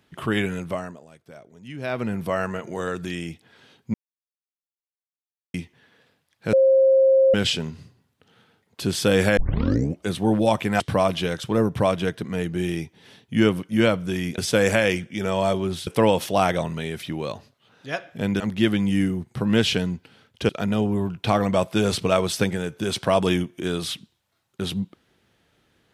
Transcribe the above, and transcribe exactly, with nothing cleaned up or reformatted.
create an environment like that. When you have an environment where the has a mission to say, hey, as we're walking out projects, whatever project it may be, you have you have the to say, hey, you know, I was throw a flag on me, if you will. Yep. And I'm giving you permission to. I know we were talking about this, but I was thinking that this probably is is